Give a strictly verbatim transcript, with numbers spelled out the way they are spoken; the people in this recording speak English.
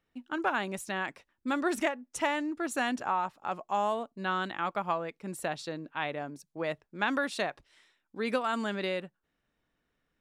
on buying a snack. Members get ten percent off of all non-alcoholic concession items with membership. Regal Unlimited,